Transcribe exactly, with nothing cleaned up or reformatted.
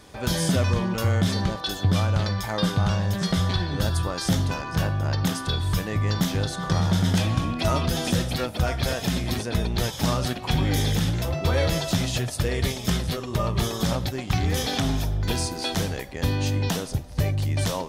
Several nerves and left his right arm paralyzed. That's why sometimes at night Mister Finnegan just cries. Compensates the fact that he's an in the closet queer, wearing t-shirts stating he's the lover of the year. Missus Finnegan, she doesn't think he's all